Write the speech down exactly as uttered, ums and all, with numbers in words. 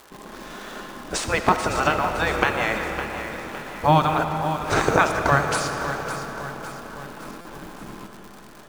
There's so many buttons I don't know what to do. Menu. Oh, don't let, oh, that's the grips.